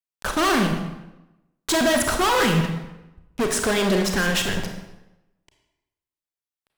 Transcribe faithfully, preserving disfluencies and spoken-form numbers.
Klein! Jabez Klein! He exclaimed in astonishment.